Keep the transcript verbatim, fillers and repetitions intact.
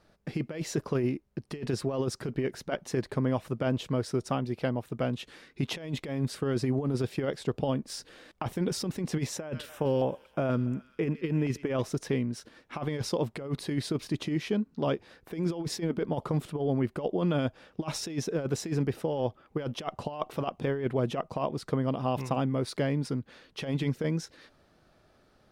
he basically did as well as could be expected coming off the bench most of the times he came off the bench. He changed games for us. He won us a few extra points. I think there's something to be said for, um, in, in these Bielsa teams, having a sort of go-to substitution. Like, things always seem a bit more comfortable when we've got one. Uh, last season, uh, the season before, we had Jack Clark for that period where Jack Clark was coming on at half-time mm. most games and changing things.